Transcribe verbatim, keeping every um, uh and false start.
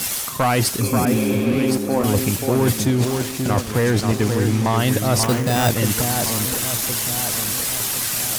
Christ and Christ are looking forward to, and our prayers need to remind us of that. And